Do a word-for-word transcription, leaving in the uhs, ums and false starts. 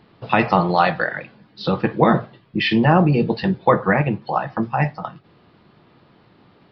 the Python library. So if it worked, you should now be able to import Dragonfly from Python.